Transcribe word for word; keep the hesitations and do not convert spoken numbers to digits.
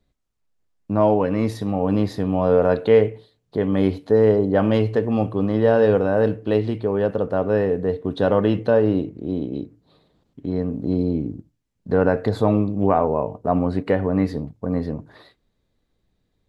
No, buenísimo, buenísimo. De verdad que, que me diste, ya me diste como que una idea de verdad del playlist que voy a tratar de, de escuchar ahorita y, y, y, y de verdad que son wow, wow. La música es buenísima, buenísima.